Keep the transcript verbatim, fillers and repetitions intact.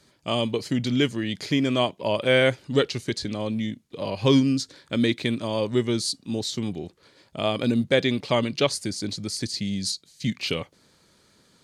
Um, but through delivery, cleaning up our air, retrofitting our new our homes, and making our rivers more swimmable, um, and embedding climate justice into the city's future.